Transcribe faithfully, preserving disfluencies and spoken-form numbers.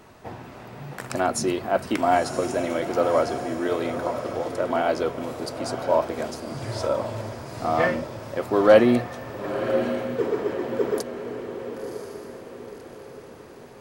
Cannot see. I have to keep my eyes closed anyway, because otherwise it would be really uncomfortable to have my eyes open with this piece of cloth against them. So, um, okay. If we're ready,